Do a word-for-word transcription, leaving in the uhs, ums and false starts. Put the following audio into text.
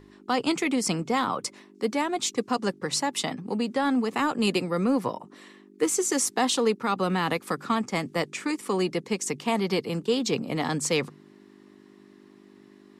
By introducing doubt, the damage to public perception will be done without needing removal. This is especially problematic for content that truthfully depicts a candidate engaging in unsavory